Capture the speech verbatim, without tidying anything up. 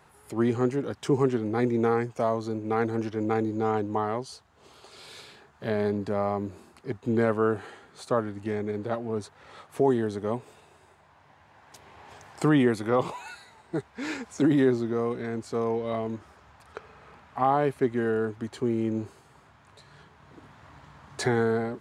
three hundred or two hundred ninety-nine thousand nine hundred ninety-nine miles, and um, it never started again, and that was four years ago, three years ago, three years ago, and so um, I figure between ten,